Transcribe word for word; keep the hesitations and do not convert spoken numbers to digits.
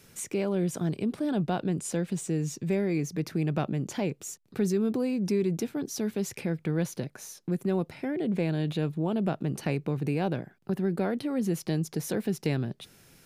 Scalars on implant abutment surfaces varies between abutment types, presumably due to different surface characteristics, with no apparent advantage of one abutment type over the other, with regard to resistance to surface damage.